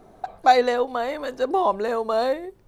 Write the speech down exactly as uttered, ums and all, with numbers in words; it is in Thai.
ไปเร็วไหมมันจะผอมเร็วไหม